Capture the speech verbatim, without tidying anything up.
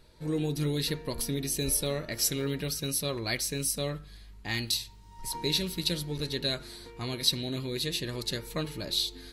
এগুলোর মধ্যে রয়েছে proximity sensor, অ্যাক্সেলারোমিটার sensor, light sensor and special features বলতে যেটা আমার কাছে মনে হয়েছে সেটা হচ্ছে ফ্রন্ট ফ্ল্যাশ।